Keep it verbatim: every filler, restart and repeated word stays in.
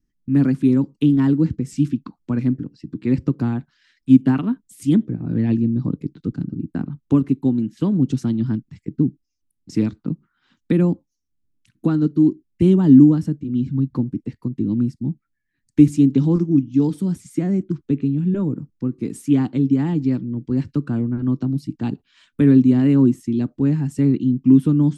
Me refiero en algo específico. Por ejemplo, si tú quieres tocar guitarra, siempre va a haber alguien mejor que tú tocando guitarra, porque comenzó muchos años antes que tú, ¿cierto? Pero cuando tú te evalúas a ti mismo y compites contigo mismo, te sientes orgulloso, así sea de tus pequeños logros, porque si el día de ayer no podías tocar una nota musical, pero el día de hoy sí la puedes hacer, incluso no